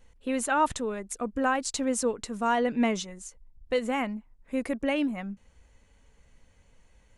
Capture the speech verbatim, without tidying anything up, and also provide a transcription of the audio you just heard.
He was afterwards obliged to resort to violent measures, but then, who could blame him?